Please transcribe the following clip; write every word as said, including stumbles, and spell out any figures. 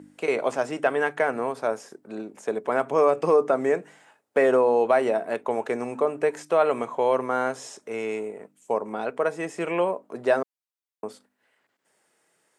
Que, o sea, sí, también acá, ¿no? O sea, se, se le pone apodo a todo también, pero vaya, eh, como que en un contexto a lo mejor más eh, formal, por así decirlo, ya no.